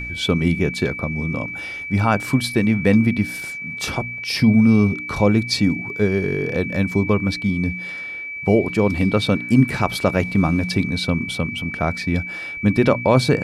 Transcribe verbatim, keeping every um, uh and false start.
som ikke er til at komme udenom. Vi har et fuldstændig vanvittigt top-tunet kollektiv øh, af, af en fodboldmaskine, hvor Jordan Henderson indkapsler rigtig mange af tingene, som, som, som Clark siger. Men det, der også